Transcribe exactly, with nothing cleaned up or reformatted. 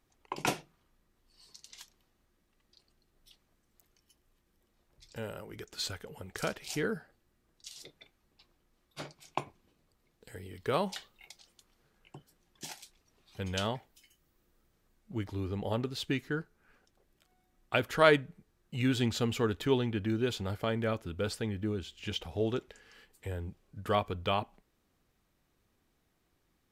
Uh, we get the second one cut here. There you go. And now we glue them onto the speaker. I've tried using some sort of tooling to do this, and I find out that the best thing to do is just to hold it and drop a dot